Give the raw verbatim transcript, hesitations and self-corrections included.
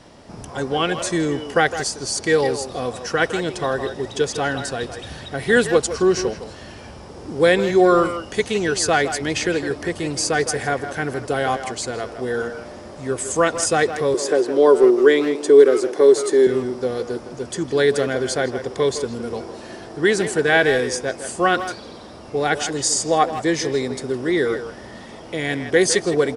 I wanted to practice the skills of tracking a target with just iron sights. Now here's what's crucial. When you're picking your sights, make sure that you're picking sights that have a kind of a diopter setup where your front sight post has more of a ring to it as opposed to the, the, the two blades on either side with the post in the middle. The reason for that is that front will actually slot visually into the rear, and basically what it